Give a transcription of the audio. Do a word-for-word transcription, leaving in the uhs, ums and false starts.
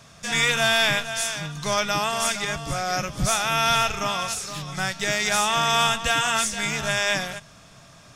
میره گلای پرپر را مگه یادم میره